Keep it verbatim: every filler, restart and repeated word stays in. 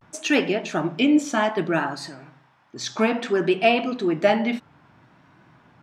triggered from inside the browser. The script will be able to identify